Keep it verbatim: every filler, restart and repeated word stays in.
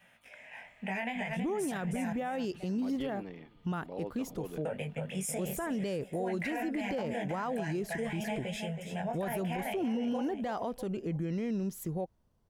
Bronya Bibiari Enijira ma e Christopher o Sunday wo jezi bi de wa wo Yesu Kristo wo zo bosu mumu ne da otodo eduonu enum si ho